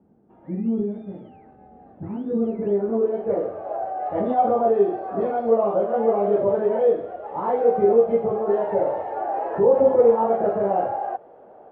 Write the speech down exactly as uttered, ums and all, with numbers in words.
இருநூறு ஏக்கர், காஞ்சிபுரத்தில் இருநூறு ஏக்கர், கன்னியாகுமரி, மீனங்குளம், வெள்ளங்குளம் ஆகிய பகுதிகளில் ஆயிரத்தி நூற்றி தொண்ணூறு ஏக்கர், தூத்துக்குடி மாவட்டத்தில்